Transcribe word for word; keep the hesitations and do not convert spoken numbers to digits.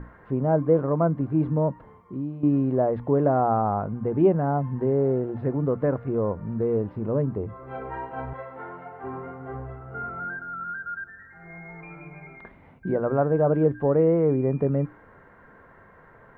final del romanticismo y la escuela de Viena del segundo tercio del siglo veinte. Y al hablar de Gabriel Fauré, evidentemente